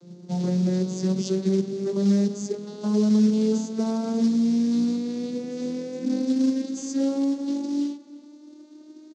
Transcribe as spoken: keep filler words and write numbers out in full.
Повернеться вже відвернеться, але мені здається.